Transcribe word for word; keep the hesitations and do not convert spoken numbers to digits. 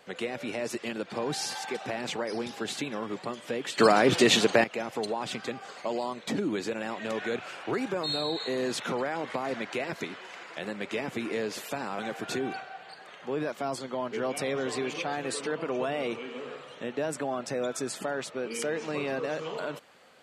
McGaffey has it into the post. Skip pass right wing for Senor, who pump fakes, drives, dishes it back out for Washington. A long two is in and out, no good. Rebound, though, is corralled by McGaffey. And then McGaffey is fouling up for two. I believe that foul's going to go on Jarrell Taylor as he was trying to strip it away. And it does go on Taylor. That's his first, but certainly... Uh, uh,